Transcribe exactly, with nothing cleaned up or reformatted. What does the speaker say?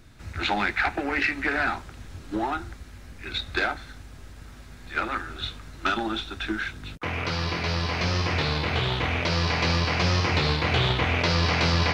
There's only a couple ways you can get out. One is death. The other is mental institutions.